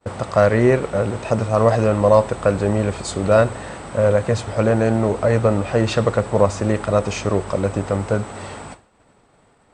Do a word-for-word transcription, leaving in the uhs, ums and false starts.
التقارير اللي تتحدث عن واحدة من المناطق الجميلة في السودان، لكن اسمحوا لنا أنه أيضا نحيي شبكة مراسلي قناة الشروق التي تمتد